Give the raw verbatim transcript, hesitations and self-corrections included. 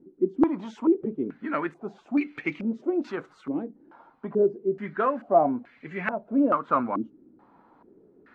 It's really just sweet picking. You know, it's the sweet picking string shifts, right? Because if you go from, if you have three notes on one,